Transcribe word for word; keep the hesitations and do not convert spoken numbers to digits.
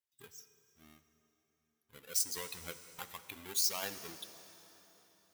Das, mein Essen sollte halt einfach Genuss sein und